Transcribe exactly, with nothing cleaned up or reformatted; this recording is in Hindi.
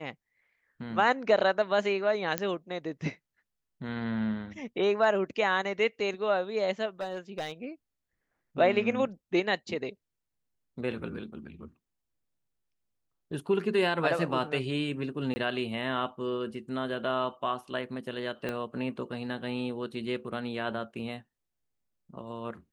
हैं। हम्म। मन कर रहा था बस एक बार यहाँ से उठने देते। हम्म। एक बार उठ के आने दे, तेरे को अभी ऐसा बस सिखाएंगे भाई। लेकिन वो हम्म। दिन अच्छे थे। बिल्कुल बिल्कुल बिल्कुल। स्कूल की तो यार वैसे मतलब बातें उसमें ही बिल्कुल निराली हैं। आप जितना ज़्यादा पास्ट लाइफ में चले जाते हो अपनी, तो कहीं ना कहीं वो चीज़ें पुरानी याद आती हैं। और